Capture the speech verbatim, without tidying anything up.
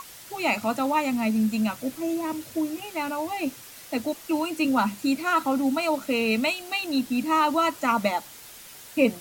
ผู้ใหญ่เขาจะว่ายังไงจริง ๆ อะ กูพยายามคุยให้แล้วนะเว้ย แต่กูไม่รู้จริง ๆ ว่ะ ทีท่าเขาดูไม่โอเค ไม่ ไม่มีทีท่าว่าจะแบบ เห็น